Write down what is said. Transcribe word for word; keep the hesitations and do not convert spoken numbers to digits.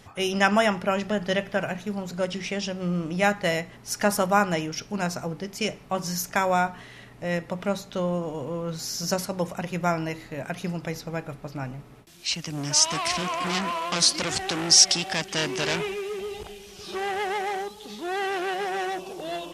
I na moją prośbę dyrektor archiwum zgodził się, żebym ja te skasowane już u nas audycje odzyskała po prostu z zasobów archiwalnych Archiwum Państwowego w Poznaniu. siedemnastego kwietnia, Ostrów Tumski, katedra.